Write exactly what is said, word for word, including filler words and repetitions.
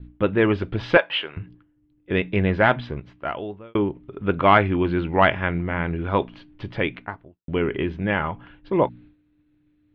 but there is a perception in, in his absence that although the guy who was his right-hand man who helped to take Apple where it is now, it's a lot